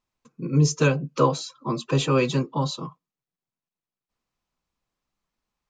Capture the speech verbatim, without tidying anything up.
Mister Doss on Special Agent also.